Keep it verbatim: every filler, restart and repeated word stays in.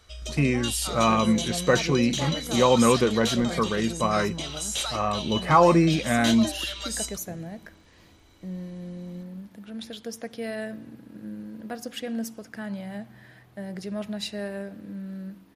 Teams, um, especially, we all know that regiments are raised by uh, locality and kilka piosenek. Także myślę, że to jest takie bardzo przyjemne spotkanie, gdzie można się